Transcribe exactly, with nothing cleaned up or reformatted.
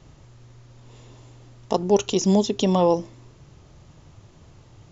подборки из музыки мэвл